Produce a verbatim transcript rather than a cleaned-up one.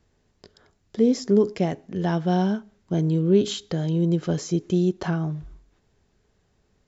please look at Lavar when you reach the University Town